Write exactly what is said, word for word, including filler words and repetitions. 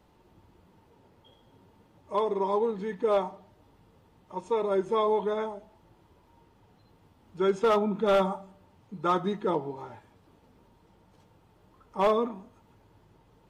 और राहुल जी का असर ऐसा हो गया जैसा उनका दादी का हुआ है। और